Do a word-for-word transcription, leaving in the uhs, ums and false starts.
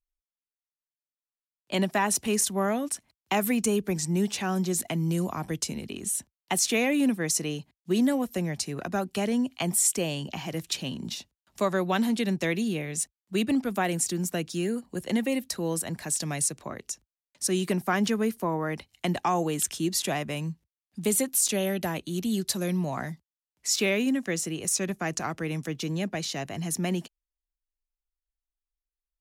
In a fast-paced world, every day brings new challenges and new opportunities. At Strayer University, we know a thing or two about getting and staying ahead of change. For over one hundred thirty years, we've been providing students like you with innovative tools and customized support, so you can find your way forward and always keep striving. Visit strayer dot e d u to learn more. Strayer University is certified to operate in Virginia by Chev and has many